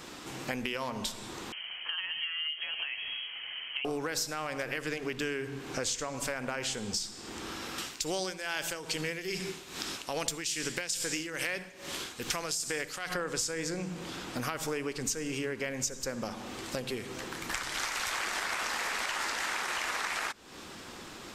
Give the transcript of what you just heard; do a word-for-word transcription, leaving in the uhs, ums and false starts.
and beyond. We'll rest knowing that everything we do has strong foundations. To all in the A F L community, I want to wish you the best for the year ahead. It promises to be a cracker of a season, and hopefully we can see you here again in September. Thank you.